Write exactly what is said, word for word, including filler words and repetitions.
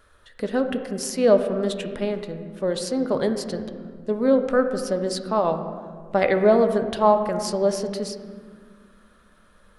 She could hope to conceal from Mister Panton, for a single instant, the real purpose of his call, by irrelevant talk and solicitous